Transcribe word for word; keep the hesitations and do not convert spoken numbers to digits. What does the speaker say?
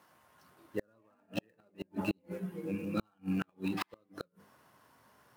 yarabanje abibwira umwana witwa gabiro